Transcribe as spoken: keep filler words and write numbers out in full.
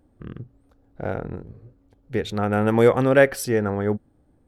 wiesz, na, na, na moją anoreksję, na moją